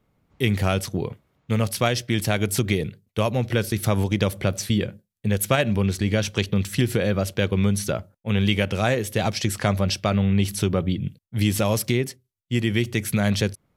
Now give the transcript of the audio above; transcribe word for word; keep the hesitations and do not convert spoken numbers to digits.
In Karlsruhe. Nur noch zwei Spieltage zu gehen. Dortmund plötzlich Favorit auf Platz vier. In der zweiten Bundesliga spricht nun viel für Elversberg und Münster. Und in Liga drei ist der Abstiegskampf an Spannungen nicht zu überbieten. Wie es ausgeht? Hier die wichtigsten Einschätzungen